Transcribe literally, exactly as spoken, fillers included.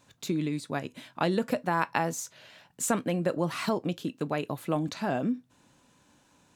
to lose weight. I look at that as something that will help me keep the weight off long term.